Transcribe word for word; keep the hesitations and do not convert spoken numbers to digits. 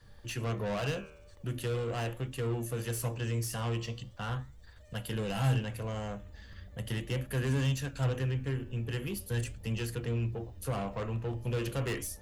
agora do que eu, a época que eu fazia só presencial e tinha que estar naquele horário, naquela, naquele tempo, porque às vezes a gente acaba tendo imprevisto, né? Tipo, tem dias que eu tenho um pouco, sei lá, eu acordo um pouco com dor de cabeça.